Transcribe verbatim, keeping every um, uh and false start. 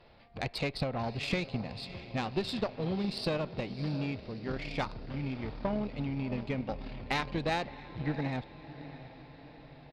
It takes out all the shakiness. Now, this is the only setup that you need for your shop. You need your phone and you need a gimbal. After that, you're going to have